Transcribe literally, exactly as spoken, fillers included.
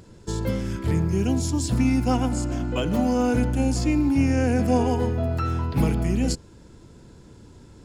Rindieron sus vidas, baluarte sin miedo, mártires.